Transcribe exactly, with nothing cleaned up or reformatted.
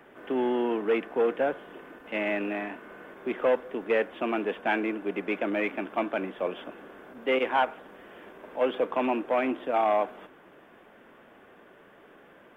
to rate quotas, and uh, we hope to get some understanding with the big American companies also. They have also common points of